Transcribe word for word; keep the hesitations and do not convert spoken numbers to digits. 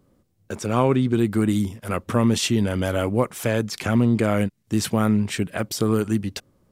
It's an oldie but a goodie, and I promise you, no matter what fads come and go, this one should absolutely be